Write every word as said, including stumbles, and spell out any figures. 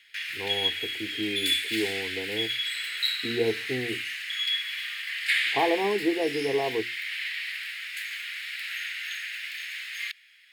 Nossa, que, que, que onda, né? E assim, fala não, diga, diga lá você.